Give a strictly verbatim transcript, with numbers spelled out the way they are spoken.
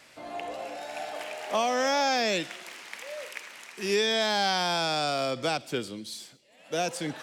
All right. Yeah, baptisms. That's incredible.